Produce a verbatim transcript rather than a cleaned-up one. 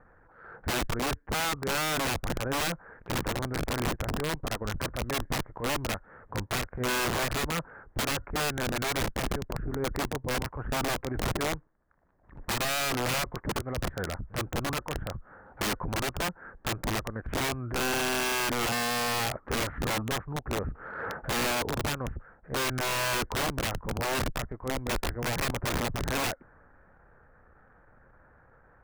El proyecto de la pasarela que está tomando esta licitación para conectar también Parque Coimbra con Parque Guadarrama, para que en el menor espacio posible de tiempo podamos conseguir la autorización para la construcción de la pasarela, tanto en una cosa como en otra, tanto la conexión de, la, de los, los dos núcleos eh, urbanos en eh, Coimbra, como es Parque Coimbra, Parque Guadarrama,